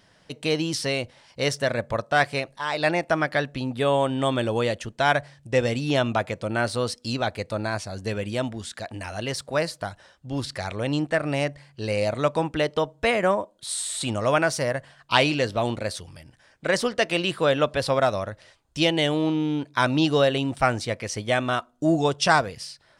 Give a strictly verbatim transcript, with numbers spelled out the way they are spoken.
¿Qué dice este reportaje? Ay, la neta, Macalpin, yo no me lo voy a chutar. Deberían baquetonazos y baquetonazas, deberían buscar, nada les cuesta, buscarlo en internet, leerlo completo, pero si no lo van a hacer, ahí les va un resumen. Resulta que el hijo de López Obrador tiene un amigo de la infancia que se llama Hugo Chávez.